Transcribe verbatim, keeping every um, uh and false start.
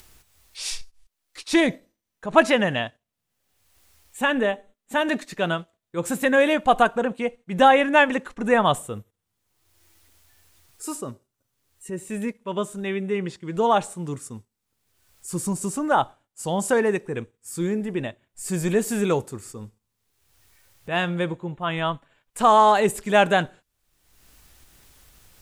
Şşş, küçük. Kapa çeneni. Sen de. Sen de küçük hanım. Yoksa seni öyle bir pataklarım ki bir daha yerinden bile kıpırdayamazsın. Susun. Sessizlik babasının evindeymiş gibi dolaşsın dursun. Susun susun da son söylediklerim suyun dibine süzüle süzüle otursun. Ben ve bu kumpanyam ta eskilerden